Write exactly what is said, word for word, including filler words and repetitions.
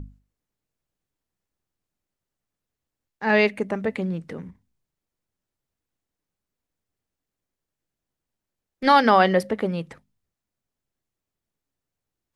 A ver, qué tan pequeñito. No, no, él no es pequeñito.